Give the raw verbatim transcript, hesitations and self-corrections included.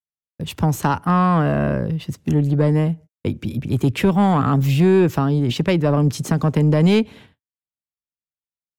Je pense à un, euh, je sais plus, le Libanais. Il, il était écœurant, un vieux, enfin, je sais pas, il devait avoir une petite cinquantaine d'années.